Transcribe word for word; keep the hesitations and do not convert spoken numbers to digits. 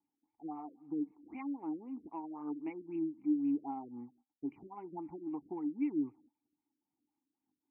uh, the challenge, or maybe the um, the challenge I'm putting before you